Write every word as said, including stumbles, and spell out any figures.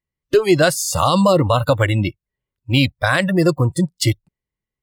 జుట్టు మీద సాంబారు మరక పడింది. నీ ప్యాంటు మీద కొంచెం చె